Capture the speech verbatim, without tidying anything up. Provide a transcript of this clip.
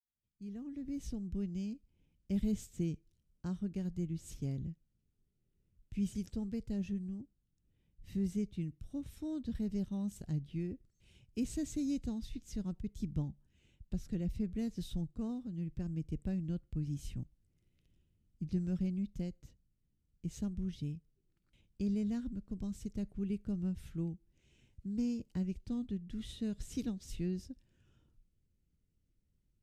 Il enlevait son bonnet et restait à regarder le ciel. Puis il tombait à genoux, faisait une profonde révérence à Dieu et s'asseyait ensuite sur un petit banc, parce que la faiblesse de son corps ne lui permettait pas une autre position. Il demeurait nu-tête et sans bouger, et les larmes commençaient à couler comme un flot, mais avec tant de douceur silencieuse